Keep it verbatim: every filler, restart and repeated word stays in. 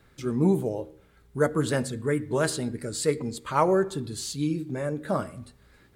removal represents a great blessing because Satan's power to deceive mankind